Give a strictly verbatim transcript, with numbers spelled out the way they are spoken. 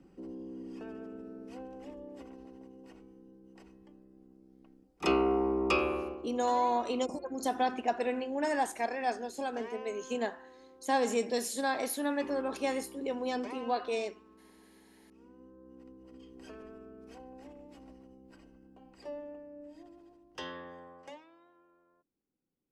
Y no, y no tiene mucha práctica, pero en ninguna de las carreras, no solamente en medicina, ¿sabes? Y entonces es una, es una metodología de estudio muy antigua que...